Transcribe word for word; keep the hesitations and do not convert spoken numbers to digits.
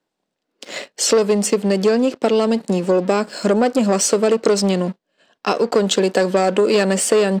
Slovinci v nedělních parlamentních volbách hromadně hlasovali pro změnu a ukončili tak vládu Janese Janše.